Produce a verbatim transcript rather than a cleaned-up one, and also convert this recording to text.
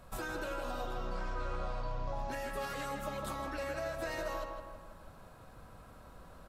Feu dehors, les voyants font trembler le vélo.